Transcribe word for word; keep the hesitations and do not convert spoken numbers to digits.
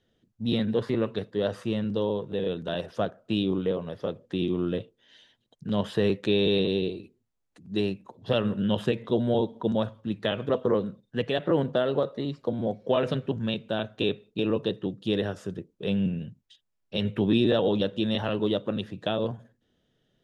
viendo si lo que estoy haciendo de verdad es factible o no es factible. No sé qué, de, o sea, no sé cómo, cómo explicártelo, pero le quería preguntar algo a ti, como cuáles son tus metas, qué, qué es lo que tú quieres hacer en, en tu vida o ya tienes algo ya planificado.